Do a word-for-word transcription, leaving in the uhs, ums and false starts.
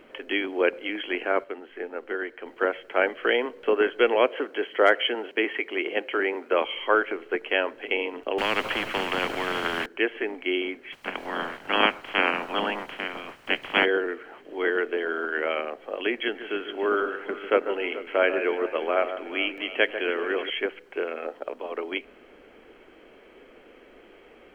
to do what usually happens in a very compressed time frame. So there's been lots of distractions basically entering the heart of the campaign. A lot of people that were disengaged, that were not uh, willing to declare where their uh, allegiances were, suddenly decided over the last week, detected a real shift uh, about a week